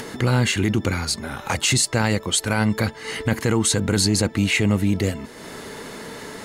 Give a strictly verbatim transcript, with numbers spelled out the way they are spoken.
Pláž lidu prázdná a čistá jako stránka, na kterou se brzy zapíše nový den.